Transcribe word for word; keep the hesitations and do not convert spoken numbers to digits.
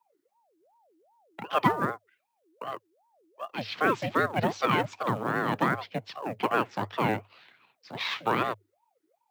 Ich weiß nicht, ob wir das so ernst genommen haben, aber hab ich jetzt so toll. So schwer.